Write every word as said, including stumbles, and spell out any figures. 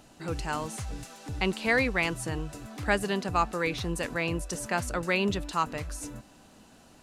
hotels, and Carrie Ranson, president of operations at Raines, discuss a range of topics,